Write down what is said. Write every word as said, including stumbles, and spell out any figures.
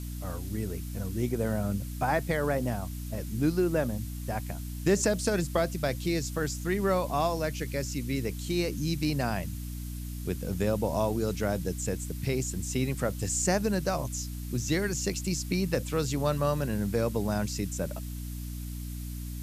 are really in a league of their own. Buy a pair right now at lululemon dot com. This episode is brought to you by Kia's first three-row all-electric S U V, the Kia E V nine. With available all-wheel drive that sets the pace and seating for up to seven adults. With zero to sixty speed that throws you one moment and available lounge seats that